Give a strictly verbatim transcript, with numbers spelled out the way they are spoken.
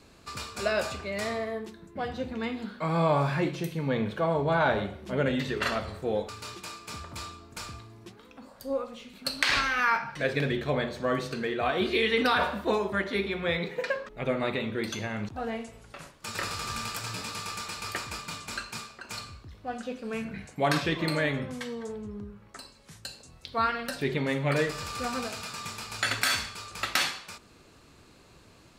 I love chicken. One chicken wing. Oh, I hate chicken wings. Go away. I'm going to use it with my fork. A quarter of a chicken wing. Ah. There's going to be comments roasting me like, he's using knife and fork for a chicken wing. I don't like getting greasy hands. Ollie. One chicken wing. One chicken wing. Mm. Brownie. Chicken wing, Holly.